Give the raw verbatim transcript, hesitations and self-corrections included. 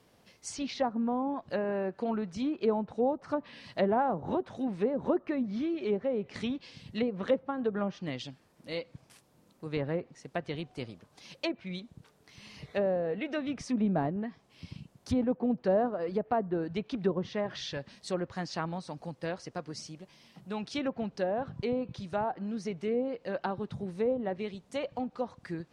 Si charmant euh, qu'on le dit, et entre autres, elle a retrouvé, recueilli et réécrit les vrais fins de Blanche-Neige. Et vous verrez, c'est pas terrible, terrible. Et puis, euh, Ludovic Suliman, qui est le conteur. Il n'y a pas d'équipe de, de recherche sur le prince charmant sans conteur, c'est pas possible. Donc, qui est le conteur et qui va nous aider euh, à retrouver la vérité, encore que.